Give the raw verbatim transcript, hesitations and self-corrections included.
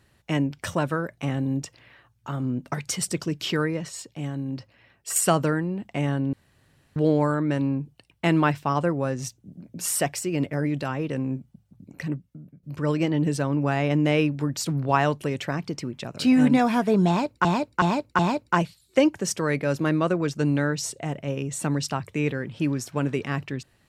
and clever and um, artistically curious and Southern and warm. And, and my father was sexy and erudite and kind of brilliant in his own way. And they were just wildly attracted to each other. Do you and know how they met? At, at, at? I think the story goes, my mother was the nurse at a summer stock theater, and he was one of the actors.